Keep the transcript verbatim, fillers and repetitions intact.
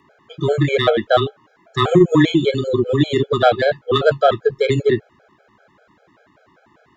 தோன்றியாவிட்டால் தமிழ் மொழி என்னும் ஒரு மொழி இருப்பதாக உலகத்தாருக்கு தெரிந்திருக்கும்.